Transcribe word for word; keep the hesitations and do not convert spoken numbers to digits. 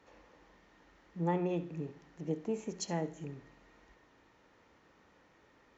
намедни две тысячи один